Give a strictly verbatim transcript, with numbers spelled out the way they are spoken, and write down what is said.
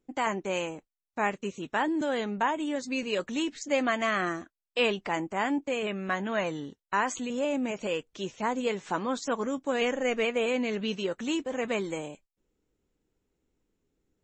cantante, participando en varios videoclips de Maná. El cantante Emmanuel, Ashley M C, Quizar y el famoso grupo R B D en el videoclip Rebelde.